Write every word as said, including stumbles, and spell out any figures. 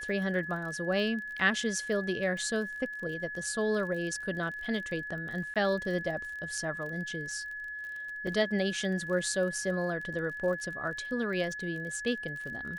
three hundred miles away, ashes filled the air so thickly that the solar rays could not penetrate them and fell to the depth of several inches. The detonations were so similar to the reports of artillery as to be mistaken for them.